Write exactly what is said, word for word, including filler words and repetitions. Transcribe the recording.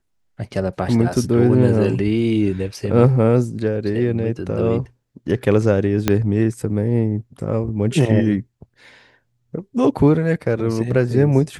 Aquela parte Muito das doido, dunas né? ali, deve ser, mu- Aham, de ser areia, né, e muito doido. tal. E aquelas areias vermelhas também, e tal, um monte É, de loucura, né, cara? com O Brasil é certeza. muito